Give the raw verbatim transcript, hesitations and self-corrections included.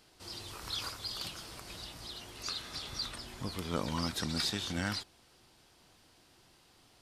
We'll put a little light on this now.